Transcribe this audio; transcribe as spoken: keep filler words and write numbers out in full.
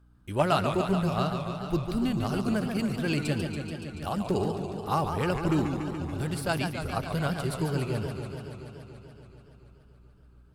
ఇవాళ అనుకోకుండా పొద్దున్నే నాలుగున్నరకే నిద్రలేచాను. దాంతో ఆ వేళప్పుడు మొదటిసారి ప్రార్థన చేసుకోగలిగాను.